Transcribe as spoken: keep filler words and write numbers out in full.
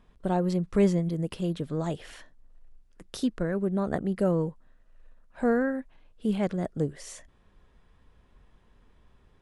but I was imprisoned in the cage of life. The keeper would not let me go. Her he had let loose.